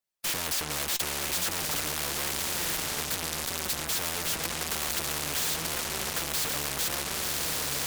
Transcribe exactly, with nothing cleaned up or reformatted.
share some life stories, talk to one another, and come to themselves, and come to those that come to alongside them.